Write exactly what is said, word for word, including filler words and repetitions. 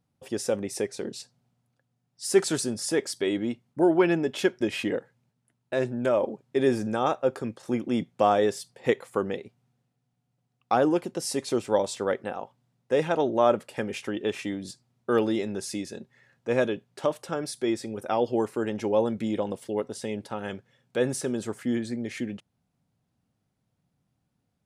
seventy-sixers. Sixers in six, baby. We're winning the chip this year. And no, it is not a completely biased pick for me. I look at the Sixers roster right now. They had a lot of chemistry issues early in the season. They had a tough time spacing with Al Horford and Joel Embiid on the floor at the same time. Ben Simmons refusing to shoot a